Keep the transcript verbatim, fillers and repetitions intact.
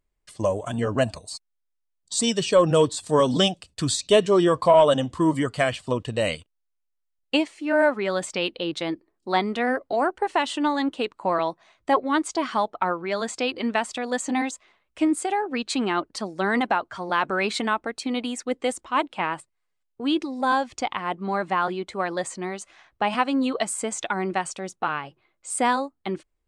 flow on your rentals. See the show notes for a link to schedule your call and improve your cash flow today. If you're a real estate agent, lender, or professional in Cape Coral that wants to help our real estate investor listeners, consider reaching out to learn about collaboration opportunities with this podcast. We'd love to add more value to our listeners by having you assist our investors buy, sell, and